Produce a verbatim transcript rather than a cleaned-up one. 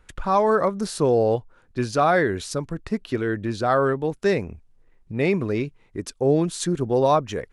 power of the soul desires some particular desirable thing, namely its own suitable object.